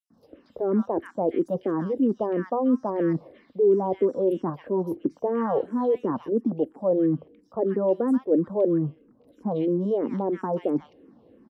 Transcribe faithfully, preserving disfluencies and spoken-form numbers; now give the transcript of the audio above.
พร้อมกับแจกเอกสารวิธีการป้องกันดูแลตัวเองจากโควิด สิบเก้า ให้กับนิติบุคคลคอนโดบ้านสวนทนแห่งนี้เนี่ยนำไปแจก